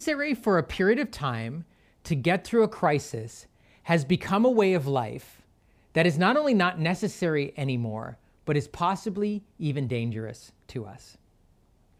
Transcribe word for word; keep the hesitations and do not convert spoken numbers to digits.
necessary for a period of time to get through a crisis has become a way of life that is not only not necessary anymore, but is possibly even dangerous to us.